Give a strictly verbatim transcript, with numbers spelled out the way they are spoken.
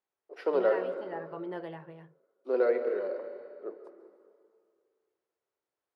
Yo no, no la, la viste, le recomiendo que las veas. No la vi, pero